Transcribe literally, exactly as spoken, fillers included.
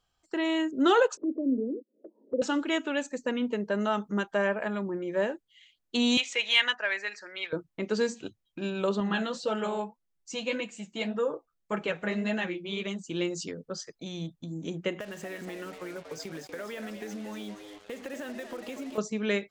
Tres, no lo explican bien, pero son criaturas que están intentando a matar a la humanidad y se guían a través del sonido. Entonces, l los humanos solo siguen existiendo porque aprenden a vivir en silencio, o se y y intentan hacer el menos ruido posibles, pero obviamente es muy estresante porque es imposible